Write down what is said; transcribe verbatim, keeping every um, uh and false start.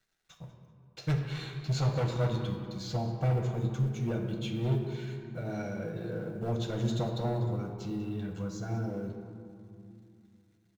Tu ne sens pas le froid du tout. Tu ne sens pas le froid du tout. Tu es habitué. Euh, bon, tu vas juste entendre tes voisins euh,